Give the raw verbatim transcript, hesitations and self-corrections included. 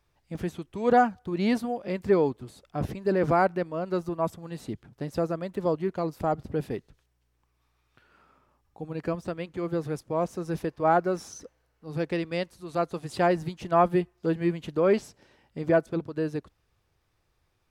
infraestrutura, turismo, entre outros, a fim de elevar demandas do nosso município. Atenciosamente, Valdir Carlos Fábio, prefeito. Comunicamos também que houve as respostas efetuadas nos requerimentos dos atos oficiais vinte e nove barra dois mil e vinte e dois, enviados pelo Poder Executivo.